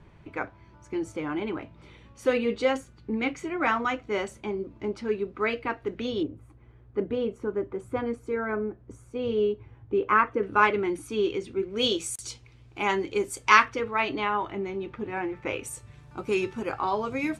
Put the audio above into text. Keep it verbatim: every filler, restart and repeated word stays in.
makeup is going to stay on anyway. So you just mix it around like this and until you break up the beads, the beads so that the Senoserum C, the active vitamin C, is released and it's active right now, and then you put it on your face. Okay, you put it all over your